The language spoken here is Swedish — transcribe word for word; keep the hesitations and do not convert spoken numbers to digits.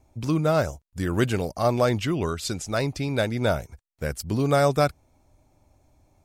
Blue Nile, the original online jeweler since nineteen ninety-nine. That's Blue Nile dot com.